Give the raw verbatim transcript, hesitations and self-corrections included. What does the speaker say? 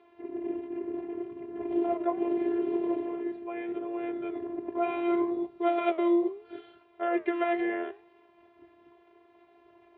He's playing in the wind and whoa, whoa. Alright, get back here.